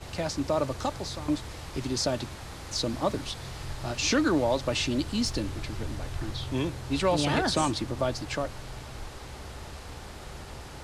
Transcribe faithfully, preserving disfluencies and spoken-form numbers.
cast and thought of a couple songs if you decide to some others. Uh, Sugar Walls by Sheena Easton, which was written by Prince. Mm-hmm. These are also yes. hit songs. He provides the chart.